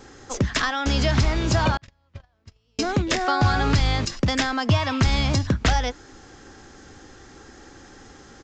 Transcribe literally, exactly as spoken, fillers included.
I don't need your hands up. No, no. If I want a man, then I'ma get a man. But it